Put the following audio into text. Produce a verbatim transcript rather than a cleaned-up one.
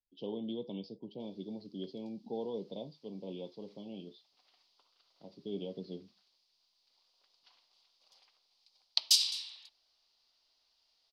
El show en vivo también se escuchan así como si tuviesen un coro detrás, pero en realidad solo están ellos. Así que diría que sí.